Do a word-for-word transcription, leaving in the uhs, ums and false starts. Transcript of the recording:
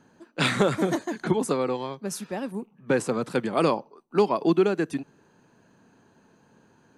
Comment ça va, Laura? Bah super, et vous? Ben, ça va très bien. Alors, Laura, au-delà d'être une